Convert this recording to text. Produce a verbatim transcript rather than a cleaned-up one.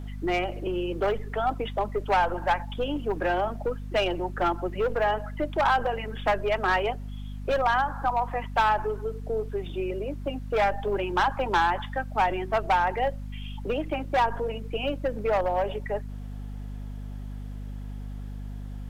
né? E dois campos estão situados aqui em Rio Branco, sendo o campus Rio Branco situado ali no Xavier Maia, e lá são ofertados os cursos de licenciatura em matemática, quarenta vagas, licenciatura em ciências biológicas,